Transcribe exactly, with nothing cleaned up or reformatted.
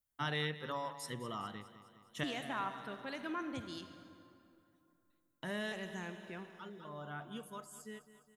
Mare, però sai volare. Sì, esatto, Cioè, quelle domande lì, per eh, esempio. allora, io forse.